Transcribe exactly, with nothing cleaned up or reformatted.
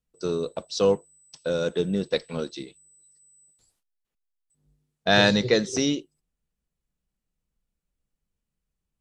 to absorb uh, the new technology. And you can see